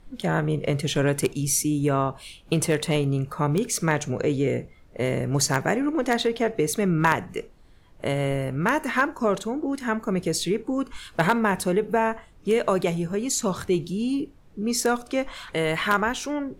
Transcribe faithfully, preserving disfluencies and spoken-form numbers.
که همین انتشارات ایسی یا انترتینینگ کامیکس مجموعه مصوری رو منتشر کرد به اسم مد. مد هم کارتون بود، هم کامیک استریپ بود و هم مطالب و یه آگهی های ساختگی می ساخت که همشون